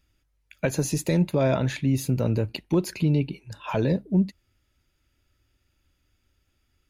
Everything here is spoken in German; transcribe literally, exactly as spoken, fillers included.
Als Assistent war er anschließend an der Geburtsklinik in Halle und